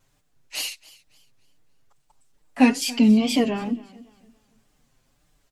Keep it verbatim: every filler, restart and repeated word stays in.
Kaç gün yaşarım?